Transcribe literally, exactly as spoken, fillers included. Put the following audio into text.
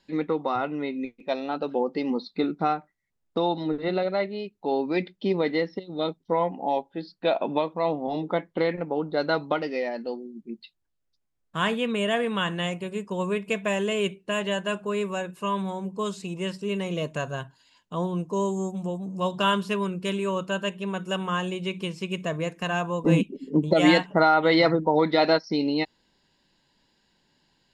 में तो बाहर में निकलना तो बहुत ही मुश्किल था। तो मुझे लग रहा है कि कोविड की वजह से वर्क फ्रॉम ऑफिस का, वर्क फ्रॉम होम का ट्रेंड बहुत ज्यादा बढ़ गया है लोगों के बीच। हाँ, ये मेरा भी मानना है क्योंकि कोविड के पहले इतना ज्यादा कोई वर्क फ्रॉम होम को सीरियसली नहीं लेता था। और उनको वो, वो, वो काम सिर्फ उनके लिए होता था कि मतलब मान लीजिए किसी की तबीयत खराब हो गई या तबीयत खराब है या फिर बहुत ज्यादा सीनियर